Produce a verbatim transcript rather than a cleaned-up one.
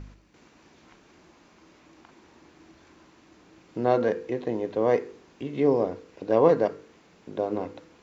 надо это не твои дела, а давай донат